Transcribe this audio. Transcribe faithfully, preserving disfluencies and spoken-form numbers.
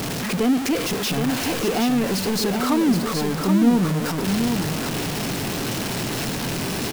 academic literature, the area is also commonly called the Norman culture.